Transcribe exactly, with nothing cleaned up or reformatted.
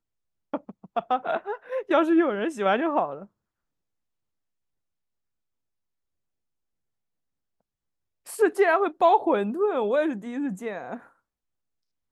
要是有人喜欢就好了。是竟然会包馄饨，我也是第一次见。